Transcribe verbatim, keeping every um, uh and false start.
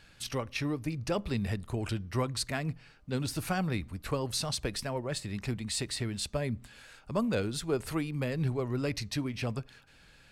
Structure of the Dublin-headquartered drugs gang known as The Family, with twelve suspects now arrested, including six here in Spain. Among those were three men who were related to each other.